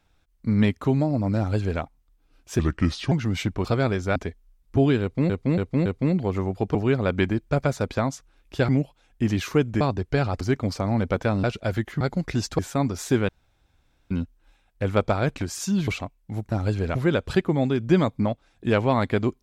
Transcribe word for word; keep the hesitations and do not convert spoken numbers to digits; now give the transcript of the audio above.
Mais comment on en est arrivé là? C'est la question que je me suis posée à travers les années. Pour y répondre, répondre, répondre, répondre, je vous propose d'ouvrir la B D Papa Sapiens, qui amour et les chouettes départs des pères à poser concernant les paternages avec lui raconte l'histoire des seins de Sévanie. Elle va paraître le six juin prochain. Vous pouvez arriver là. Vous pouvez la précommander dès maintenant et avoir un cadeau